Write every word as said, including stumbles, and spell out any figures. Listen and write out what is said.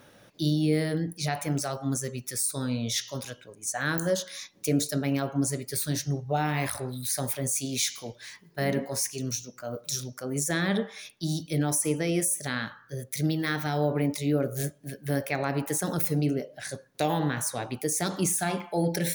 E uh, já temos algumas habitações contratualizadas, temos também algumas habitações no bairro do São Francisco para conseguirmos deslocalizar, e a nossa ideia será, uh, terminada a obra interior de, de, daquela habitação, a família retoma a sua habitação e sai outra